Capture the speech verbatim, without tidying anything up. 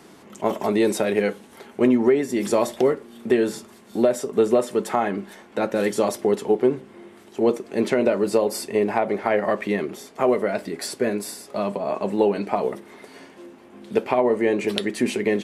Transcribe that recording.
on, on the inside here, when you raise the exhaust port, there's less there's less of a time that that exhaust port's open. So what, in turn, that results in having higher R P Ms, however, at the expense of, uh, of low-end power. The power of your engine, of your two-stroke engine,